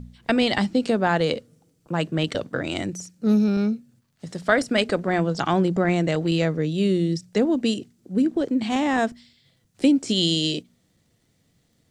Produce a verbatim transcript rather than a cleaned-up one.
I mean, I think about it like makeup brands. Mm-hmm. If the first makeup brand was the only brand that we ever used, there would be, we wouldn't have Fenty,